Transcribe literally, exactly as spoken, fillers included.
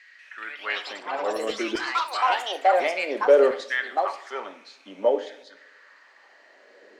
Good way of thinking. What are we going to do this? Gaining is better feelings, emotions.